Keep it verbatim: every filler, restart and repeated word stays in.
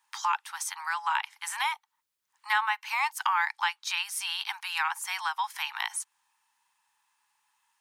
plot twist in real life, isn't it? Now, my parents aren't like Jay-Z and Beyonce level famous.